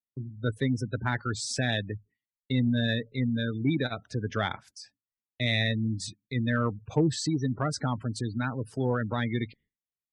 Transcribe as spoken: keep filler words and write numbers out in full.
the things that the Packers said in the in the lead up to the draft. And in their postseason press conferences, Matt LaFleur and Brian Gutekunst